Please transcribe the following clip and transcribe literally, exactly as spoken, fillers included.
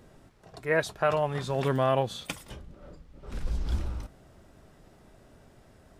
gas pedal on these older models.